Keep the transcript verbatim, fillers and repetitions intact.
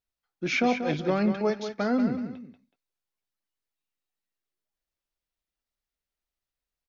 The shop, the shop is going, going to expand. expand.